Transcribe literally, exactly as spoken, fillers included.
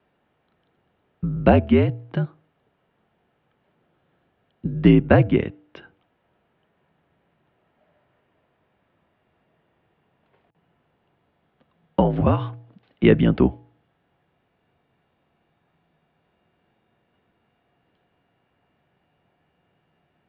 baguette, des baguettes. Au revoir et à bientôt.